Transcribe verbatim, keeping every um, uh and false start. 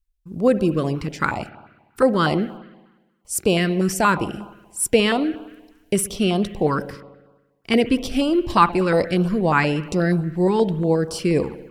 would be willing to try. For one, Spam musubi. Spam is canned pork, and it became popular in Hawaii during World War Two.